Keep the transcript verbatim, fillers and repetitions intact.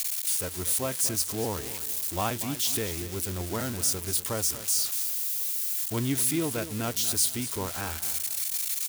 that reflects His glory, live each day with an awareness of His presence. When you feel that nudge to speak or act,